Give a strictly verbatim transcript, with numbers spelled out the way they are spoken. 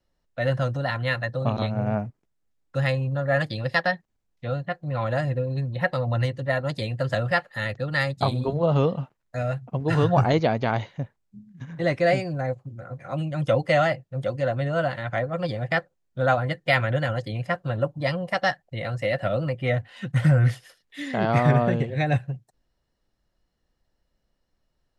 Tại thường thường tôi làm nha, tại tôi dạng À, tôi hay nó ra nói chuyện với khách á, kiểu khách ngồi đó thì tôi khách ngồi một mình thì tôi ra nói chuyện tâm sự với khách, à kiểu nay ông chị. cũng hướng ờ ông cũng hướng ngoại ấy, trời trời. Ý là cái đấy là ông ông chủ kêu ấy, ông chủ kêu là mấy đứa là à, phải bắt nói chuyện với khách, lâu lâu anh dắt ca mà đứa nào nói chuyện với khách mà lúc vắng khách á thì ông sẽ thưởng này kia. Trời Nói chuyện ơi, với khách luôn.